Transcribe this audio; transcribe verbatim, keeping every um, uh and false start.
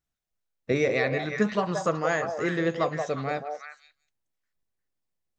هي يعني اللي بتطلع من السماعات، ايه اللي بيطلع من السماعات؟